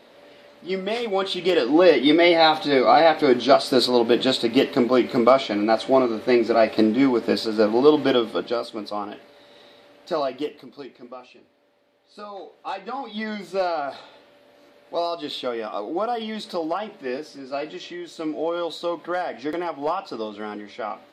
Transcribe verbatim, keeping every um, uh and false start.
You may, once you get it lit, you may have to, I have to adjust this a little bit just to get complete combustion, and that's one of the things that I can do with this, is a little bit of adjustments on it till I get complete combustion. So I don't use, uh, well, I'll just show you. What I use to light this is I just use some oil-soaked rags. You're going to have lots of those around your shop.